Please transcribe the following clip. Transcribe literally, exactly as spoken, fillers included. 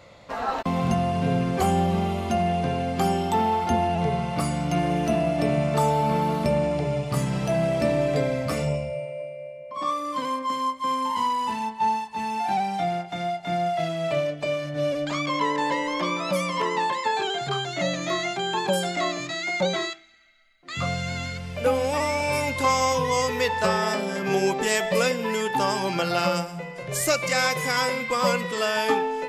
สัจจะข้างปอนกลาง